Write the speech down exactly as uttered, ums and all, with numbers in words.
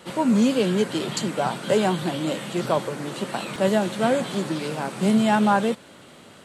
ကိုမြည်တဲ့မြစ်တွေအထိပါတက်ရောက်နိုင်တဲ့ရွေးကောက်ပွဲမျိုးဖြစ်ပါတယ်ဒါကြောင့်ကျမတို့ပြည်သူတွေဟာဘယ်နေရာမှာပဲ